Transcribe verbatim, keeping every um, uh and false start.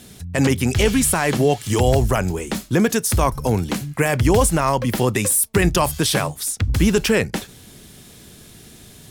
and making every sidewalk your runway. Limited stock only. Grab yours now before they sprint off the shelves. Be the trend.